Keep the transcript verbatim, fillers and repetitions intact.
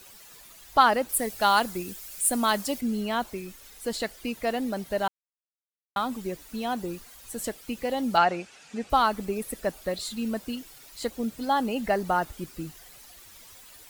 ਭਾਰਤ ਸਰਕਾਰ ਦੇ ਸਮਾਜਿਕ ਨਿਆਂ ਤੇ ਸਸ਼ਕਤੀਕਰਨ ਮੰਤਰਾਲੇ ਦਿਵਿਆਂਗ ਵਿਅਕਤੀਆਂ ਦੇ ਸਸ਼ਕਤੀਕਰਨ ਬਾਰੇ ਵਿਭਾਗ ਦੇ ਸਕੱਤਰ ਸ਼੍ਰੀਮਤੀ ਸ਼ਕੁੰਤਲਾ ਨੇ ਗੱਲਬਾਤ ਕੀਤੀ।